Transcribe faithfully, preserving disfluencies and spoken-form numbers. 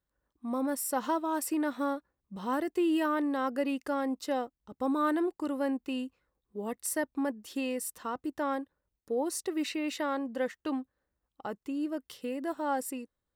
मम सहवासिनः भारतीयान् नागरिकान् च अपमानं कुर्वन्ति वाट्साप् मध्ये स्थापितान् पोस्ट् विशेषान् द्रष्टुम् अतीव खेदः आसीत्।